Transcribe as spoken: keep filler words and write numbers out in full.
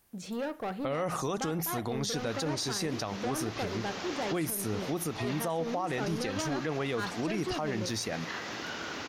而核准此公示的正是县长胡子平。为此，胡子平遭花莲地检处认为有图利他人之嫌。